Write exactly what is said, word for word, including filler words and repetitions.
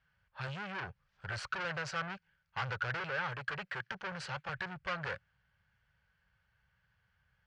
ஐயோ, ரிஸ்க் வேண்டாம் சாமி. அந்த கடையில அடிக்கடி கெட்டு போன சாப்பாட்டு விப்பாங்க.